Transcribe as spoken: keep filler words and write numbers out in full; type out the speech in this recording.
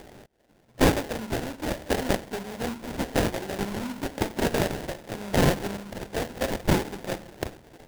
Tale contenuto permette di identificare l'elemento attraverso un modello di vector grafico.